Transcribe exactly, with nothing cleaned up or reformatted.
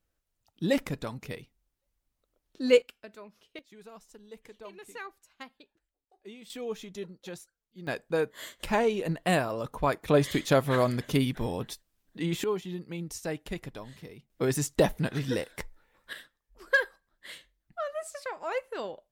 Lick a donkey. Lick a donkey. She was asked to lick a donkey. In the self-tape. Are you sure she didn't just, you know, the K and L are quite close to each other on the keyboard. Are you sure she didn't mean to say kick a donkey? Or is this definitely lick? well, well, this is what I thought.